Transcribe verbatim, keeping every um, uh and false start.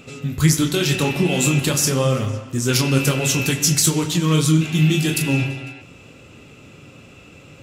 Une prise d'otage est en cours en zone carcérale. Des agents d'intervention tactique sont requis dans la zone immédiatement.